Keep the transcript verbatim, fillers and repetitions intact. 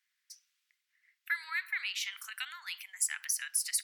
For more information, click on the link in this episode's description.